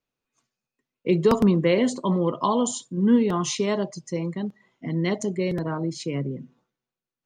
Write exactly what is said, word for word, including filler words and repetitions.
Ik doch myn bêst om oer alles nuansearre te tinken en net te generalisearjen.